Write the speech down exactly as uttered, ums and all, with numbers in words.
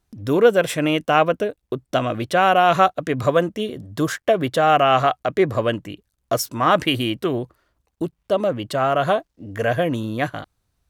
दूरदर्शने तावत् उत्तमविचाराः अपि भवन्ति दुष्टविचाराः अपि भवन्ति अस्माभिः तु उत्तमविचारः ग्रहणीयः